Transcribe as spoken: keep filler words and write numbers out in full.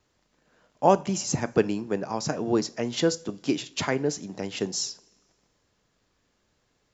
All this is happening when the outside world is anxious to gauge China's intentions.